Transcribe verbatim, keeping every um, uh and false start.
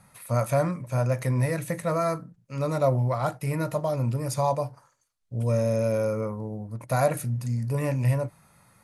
ف- فاهم. فلكن هي الفكرة بقى ان انا لو قعدت هنا طبعا الدنيا صعبة، و... وانت عارف الدنيا اللي هنا